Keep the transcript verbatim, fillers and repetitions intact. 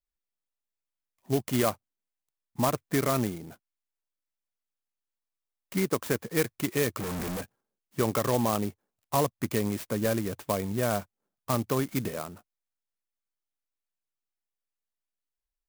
Lukija Martti Ranin. Kiitokset Erkki Eklundille, jonka romaani Alppikengistä jäljet vain jää antoi idean.